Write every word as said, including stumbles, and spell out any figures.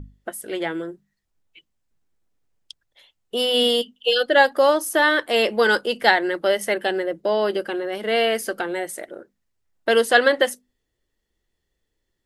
así le llaman. Y, y otra cosa, eh, bueno, y carne, puede ser carne de pollo, carne de res o carne de cerdo. Pero usualmente es